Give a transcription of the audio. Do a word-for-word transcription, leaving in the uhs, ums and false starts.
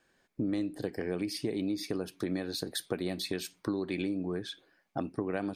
Mentre que Galícia inicia les primeres experiències plurilingües amb programes